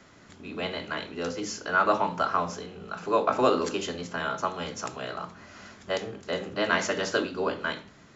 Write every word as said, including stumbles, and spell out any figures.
we went at night there was this another haunted house in I forgot I forgot the location this time somewhere somewhere then then then I suggested we go at night